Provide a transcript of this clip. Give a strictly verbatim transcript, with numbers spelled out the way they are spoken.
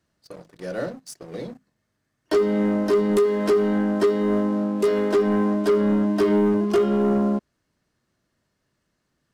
So all together, slowly.